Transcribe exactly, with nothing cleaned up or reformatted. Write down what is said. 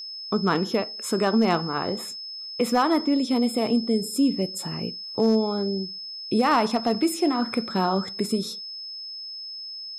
und manche sogar mehrmals. Es war natürlich eine sehr intensive Zeit und ja, ich habe ein bisschen auch gebraucht, bis ich